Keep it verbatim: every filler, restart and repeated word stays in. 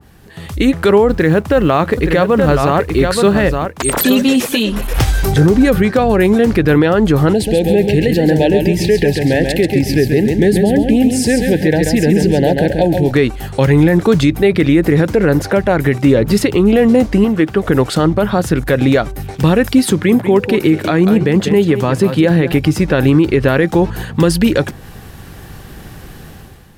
एक करोड़ तिहत्तर लाख इक्यावन हजार एक सौ है। जनूबी अफ्रीका और इंग्लैंड के दरमियान जोहान्सबर्ग में खेले जाने वाले तीसरे टेस्ट मैच के तीसरे दिन मेजबान टीम सिर्फ तिरासी रन बनाकर आउट हो गई और इंग्लैंड को जीतने के लिए तिहत्तर रन का टारगेट दिया, जिसे इंग्लैंड ने तीन विकेटों के नुकसान पर हासिल कर लिया। भारत की सुप्रीम कोर्ट के एक आईनी बेंच ने ये वाज़ेह किया है कि किसी तालीमी इदारे को मजहबी